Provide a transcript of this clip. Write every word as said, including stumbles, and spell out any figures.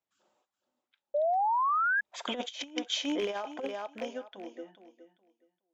включи ляп ляп на ютубе